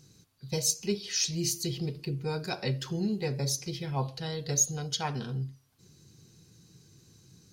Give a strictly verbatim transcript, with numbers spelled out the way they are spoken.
Westlich schließt sich mit Gebirge Altun der westliche Hauptteil des Nanshan an.